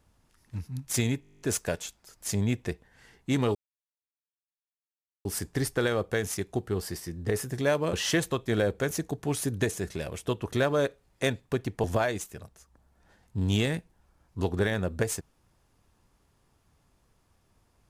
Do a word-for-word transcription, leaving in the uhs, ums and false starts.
Mm-hmm. Цените скачат. Цените. Има си триста лева пенсия, купил си си десет хляба, шестстотин лева пенсия, купуваш си десет хляба, защото хляба е ен пъти по това е истината. Ние, благодарение на БСП,